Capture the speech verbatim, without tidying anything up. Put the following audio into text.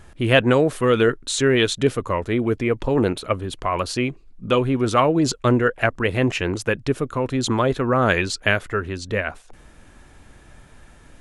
He had no further serious difficulty with the opponents of his policy, though he was always under apprehensions that difficulties might arise after his death.